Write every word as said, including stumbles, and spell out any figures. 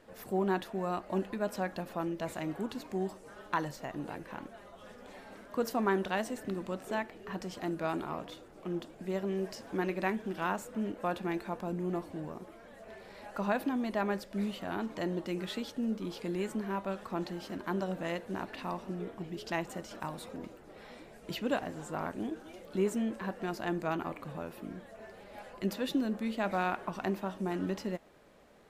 Frohnatur und überzeugt davon, dass ein gutes Buch alles verändern kann. Kurz vor meinem dreißigsten Geburtstag hatte ich einen Burnout und während meine Gedanken rasten, wollte mein Körper nur noch Ruhe. Geholfen haben mir damals Bücher, denn mit den Geschichten, die ich gelesen habe, konnte ich in andere Welten abtauchen und mich gleichzeitig ausruhen. Ich würde also sagen, Lesen hat mir aus einem Burnout geholfen. Inzwischen sind Bücher aber auch einfach mein Mittel der